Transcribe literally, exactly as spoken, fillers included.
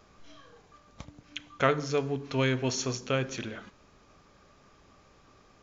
Как зовут твоего создателя?